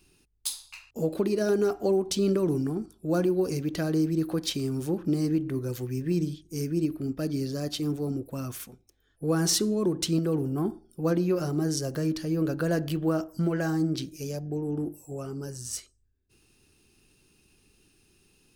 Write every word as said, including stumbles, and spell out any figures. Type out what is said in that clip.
Okuliraana olutindo luno waliwo ebitaala ebiriko kyenvu n'ebiddugavu bibiri ebiri ku mpagi eza kyenvu omukwafu. Wansi w'olutindo luno waliyo amazzi agayitayo nga galagibwa mu langi eya bbululu ow'amazzi.